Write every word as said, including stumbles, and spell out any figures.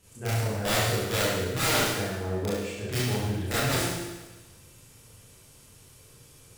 That's when I also started the People's Family, which the people who defended